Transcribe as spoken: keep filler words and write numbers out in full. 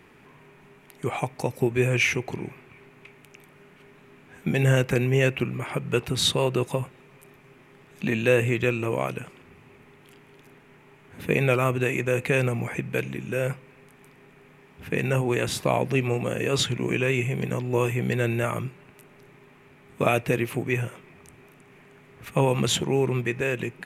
يحقق بها الشكر، منها تنمية المحبة الصادقة لله جل وعلا، فإن العبد إذا كان محبا لله فإنه يستعظم ما يصل إليه من الله من النعم ويعترف بها، فهو مسرور بذلك